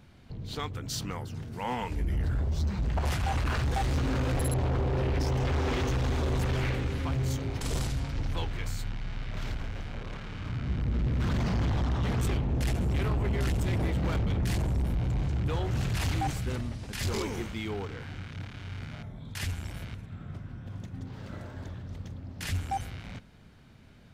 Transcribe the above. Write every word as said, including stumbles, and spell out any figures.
Something smells wrong in here. Fight soon. Focus. You two, get over here and take these weapons. Don't use them until I give the order.